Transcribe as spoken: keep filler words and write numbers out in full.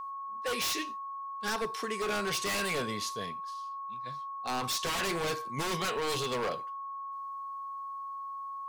they should have a pretty good understanding of these things. Okay. Um, starting with movement rules of the road.